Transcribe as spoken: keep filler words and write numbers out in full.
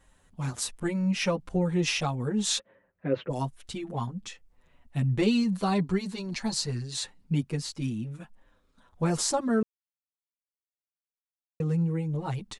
while spring shall pour his showers, as oft he wont, and bathe thy breathing tresses, meekest Eve, while summer lingering light